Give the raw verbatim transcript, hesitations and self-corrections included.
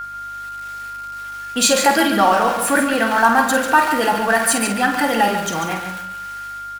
I cercatori d'oro fornirono la maggior parte della popolazione bianca della regione.